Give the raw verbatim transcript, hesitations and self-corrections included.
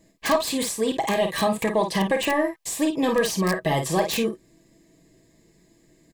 helps you sleep at a comfortable temperature. Sleep Number smart beds let you